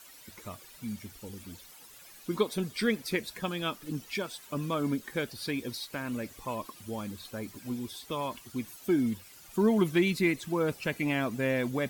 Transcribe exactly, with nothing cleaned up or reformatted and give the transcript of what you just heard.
the cup. Huge apologies. We've got some drink tips coming up in just a moment, courtesy of Stanlake Park Wine Estate. But we will start with food. For all of these, it's worth checking out their website.